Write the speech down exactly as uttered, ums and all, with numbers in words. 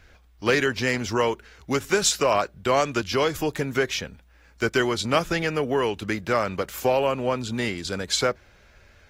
Later, James wrote, "With this thought dawned the joyful conviction that there was nothing in the world to be done but fall on one's knees and accept